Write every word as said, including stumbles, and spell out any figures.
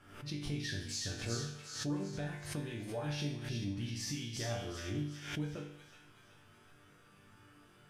Education Center rode back from a Washington, D C gathering with a